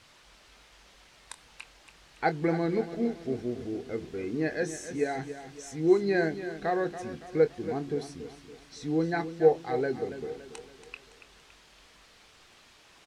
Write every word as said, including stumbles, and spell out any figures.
Agblemenuku vovovo eve nye esia siwo nye karoti kple tomatosi siwo nya kpɔ ale gbegbe.